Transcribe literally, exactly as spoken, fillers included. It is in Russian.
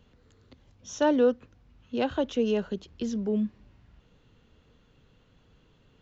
салют я хочу ехать из бум